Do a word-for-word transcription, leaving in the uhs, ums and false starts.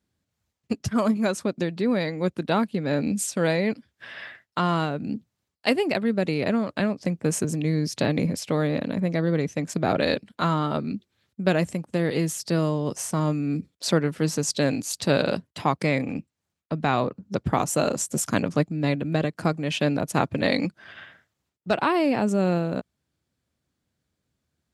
telling us what they're doing with the documents, right? Um, I think everybody, I don't I don't think this is news to any historian. I think everybody thinks about it. Um, but I think there is still some sort of resistance to talking about the process, this kind of like meta metacognition that's happening. But I, as a